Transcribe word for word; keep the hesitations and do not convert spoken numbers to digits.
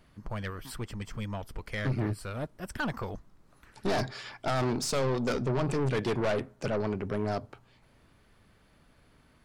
point they were switching between multiple characters. Mm-hmm. So that, that's kind of cool. Yeah. Um, so the the one thing that I did right that I wanted to bring up